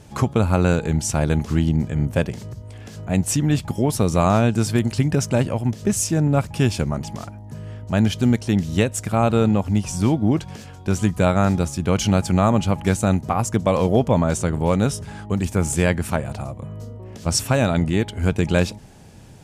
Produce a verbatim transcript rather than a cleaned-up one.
Kuppelhalle im Silent Green im Wedding. Ein ziemlich großer Saal, deswegen klingt das gleich auch ein bisschen nach Kirche manchmal. Meine Stimme klingt jetzt gerade noch nicht so gut. Das liegt daran, dass die deutsche Nationalmannschaft gestern Basketball-Europameister geworden ist und ich das sehr gefeiert habe. Was Feiern angeht, hört ihr gleich